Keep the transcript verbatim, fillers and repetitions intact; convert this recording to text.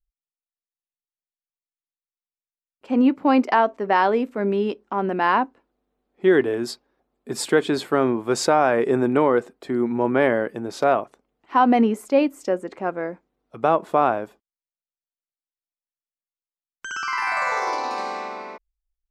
Can you point out the valley for me on the map? Here it is. It stretches from Versailles in the north to Montmere in the south. How many states does it cover? About five.